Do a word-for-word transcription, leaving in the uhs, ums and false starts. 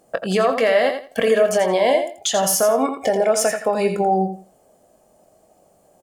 joge prirodzene časom ten rozsah pohybu